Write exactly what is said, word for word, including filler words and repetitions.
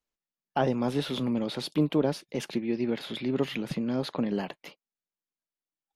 Además de sus numerosas pinturas, escribió diversos libros relacionados con el arte.